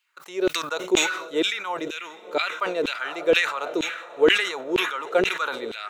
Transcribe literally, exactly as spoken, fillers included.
ತೀರದುದ್ದಕ್ಕೂ ಎಲ್ಲಿ ನೋಡಿದರೂ ಕಾರ್ಪಣ್ಯದ ಹಳ್ಳಿಗಳೇ ಹೊರತು ಒಳ್ಳೆಯ ಊರುಗಳು ಕಂಡುಬರಲಿಲ್ಲ.